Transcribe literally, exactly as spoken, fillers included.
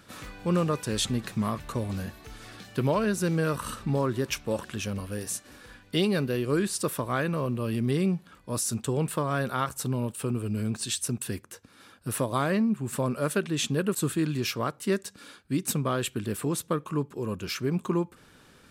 und an der Technik Marc Corne. De Morgen sind wir mal jetzt sportlich unterwegs. Einen der größten Vereine in der Gemeinde ist der Turnverein achtzehnhundertfünfundneunzig zum Pfikt. Ein Verein, wovon öffentlich nicht so viel geschwatzt wird, wie zum Beispiel der Fußballclub oder der Schwimmclub,